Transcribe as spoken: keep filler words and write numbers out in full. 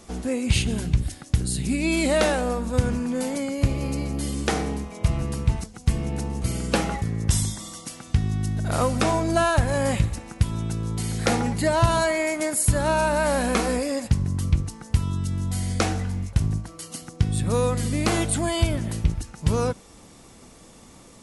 Patient, does he have a name? I won't lie, I'm dying inside. Torn between what